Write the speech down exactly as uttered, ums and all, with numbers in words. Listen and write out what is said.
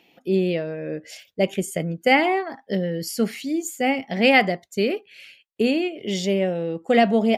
Et euh, la crise sanitaire, euh, Sophie s'est réadaptée et j'ai euh, collaboré